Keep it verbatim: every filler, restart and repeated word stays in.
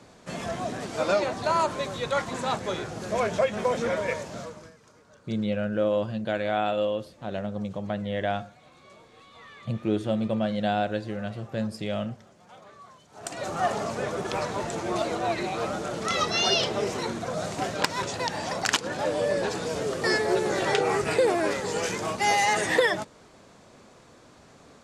Vinieron los encargados, hablaron con mi compañera. Incluso mi compañera recibió una suspensión.